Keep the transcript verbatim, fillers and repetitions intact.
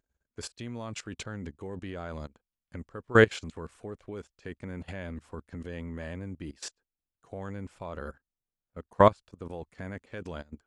the steam launch returned to Gourbi Island, and preparations were forthwith taken in hand for conveying man and beast, corn and fodder, across to the volcanic headland